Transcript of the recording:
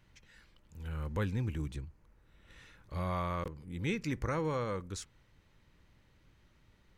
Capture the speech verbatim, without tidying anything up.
больным людям. А имеет ли право